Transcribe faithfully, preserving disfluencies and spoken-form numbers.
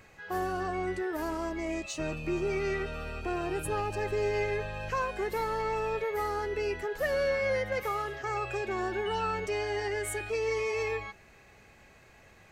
Alderaan, it should be here, but it's not, I fear. How could Alderaan be completely gone? How could Alderaan disappear?